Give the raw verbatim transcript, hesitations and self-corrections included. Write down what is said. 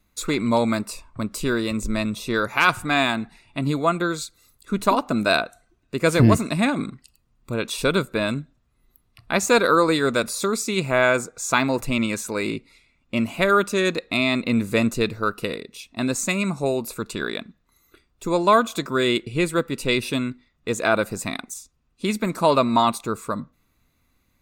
sweet moment when Tyrion's men cheer half-man, and he wonders who taught them that, because it hmm. wasn't him, but it should have been. I said earlier that Cersei has simultaneously inherited and invented her cage, and the same holds for Tyrion. To a large degree, his reputation is out of his hands. He's been called a monster from